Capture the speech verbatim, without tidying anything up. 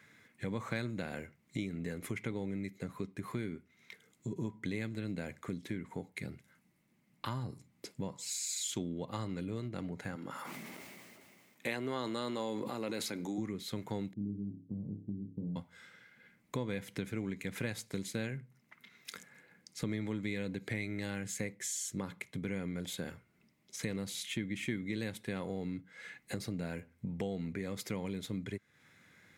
Jag var själv där i Indien första gången nittonhundrasjuttiosju och upplevde den där kulturchocken. Allt var så annorlunda mot hemma. En och annan av alla dessa gurus som kom till Europa gav efter för olika frestelser som involverade pengar, sex, makt, berömmelse. Senast tjugo tjugo läste jag om en sån där bomb i Australien som